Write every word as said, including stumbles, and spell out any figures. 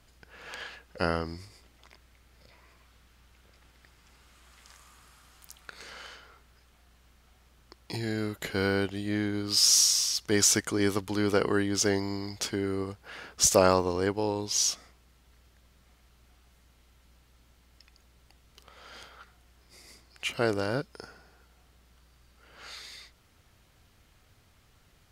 Um, you could use basically the blue that we're using to style the labels. Try that.